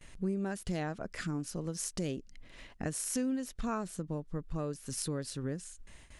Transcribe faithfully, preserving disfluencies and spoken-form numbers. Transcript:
We must have a council of state. As soon as possible, proposed the sorceress.